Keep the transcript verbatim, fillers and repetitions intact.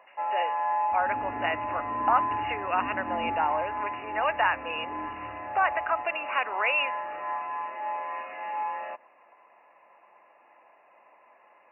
The article said for up to one hundred million dollars, which you know what that means. But the company had raised